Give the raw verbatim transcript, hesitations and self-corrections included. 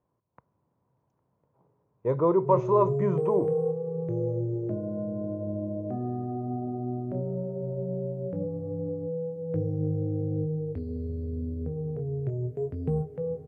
Я говорю, пошла в пизду.